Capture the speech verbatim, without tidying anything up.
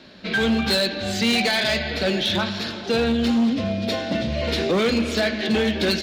Bunte Zigarettenschachteln und zerknülltes